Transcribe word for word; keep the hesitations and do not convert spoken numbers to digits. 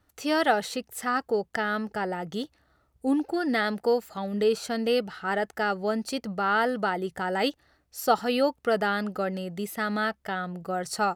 स्वास्थ्य र शिक्षाको कामका लागि उनको नामको फाउन्डेसनले भारतका वञ्चित बालबालिकालाई सहयोग प्रदान गर्ने दिशामा काम गर्छ।